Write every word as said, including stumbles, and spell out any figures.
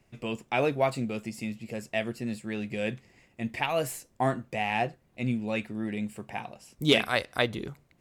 both. I like watching both these teams because Everton is really good, and Palace aren't bad, and you like rooting for Palace. Yeah, like, I, I do.